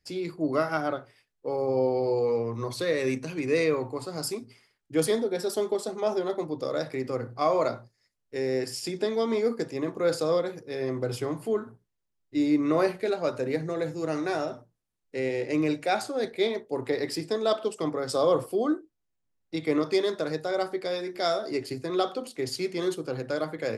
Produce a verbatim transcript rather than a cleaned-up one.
sí, jugar o, no sé, editas video, cosas así. Yo siento que esas son cosas más de una computadora de escritorio. Ahora, eh, sí tengo amigos que tienen procesadores en versión full y no es que las baterías no les duran nada. Eh, en el caso de que, porque existen laptops con procesador full y que no tienen tarjeta gráfica dedicada, y existen laptops que sí tienen su tarjeta gráfica